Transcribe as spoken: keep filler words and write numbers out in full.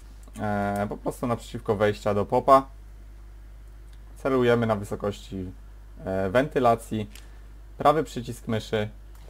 e, po prostu naprzeciwko wejścia do popa. Celujemy na wysokości e, wentylacji. Prawy przycisk myszy